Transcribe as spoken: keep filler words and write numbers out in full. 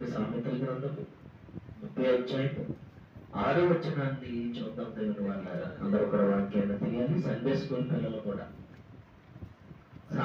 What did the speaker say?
సామెతల గ్రంథము ముప్పై అధ్యాయం ఆరో వచనాన్ని చూద్దాం. దేవుని వాళ్ళారా, అందరూ కూడా వాక్యాన్ని తెలియాలి. సండే స్కూల్ పిల్లలు కూడా